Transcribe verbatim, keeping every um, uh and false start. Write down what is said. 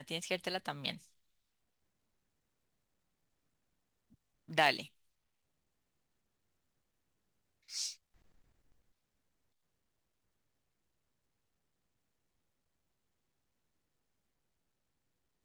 Tienes que dártela también. Dale.